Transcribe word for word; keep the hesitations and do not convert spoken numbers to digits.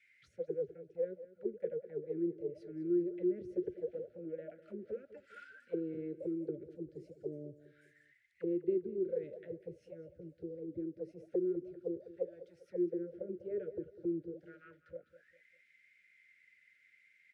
Saluto frontiera bulgara, che ovviamente sono emerse perché qualcuno le ha raccontate, e quando appunto si può eh, dedurre eh, che sia appunto un pianto sistematico della gestione della frontiera, per quanto tra l'altro